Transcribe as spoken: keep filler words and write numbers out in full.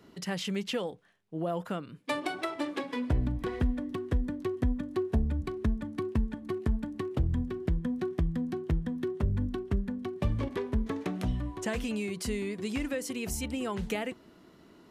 Natasha Mitchell, welcome. Taking you to the University of Sydney on Gadigal